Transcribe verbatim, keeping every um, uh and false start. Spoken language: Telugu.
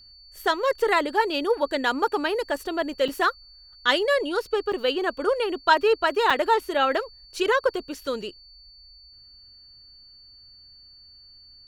సంవత్సరాలుగా నేను ఒక నమ్మకమైన కస్టమర్ని తెలుసా! అయినా న్యూస్ పేపర్ వెయ్యనప్పుడు నేను పదే పదే అడగాల్సి రావడం చిరాకు తెప్పిస్తోంది.